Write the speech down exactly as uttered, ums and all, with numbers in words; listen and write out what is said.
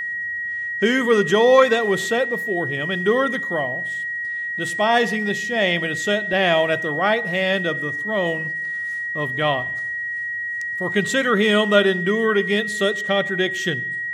who for the joy that was set before him endured the cross, despising the shame, and is set down at the right hand of the throne of God. For consider him that endured against such contradiction,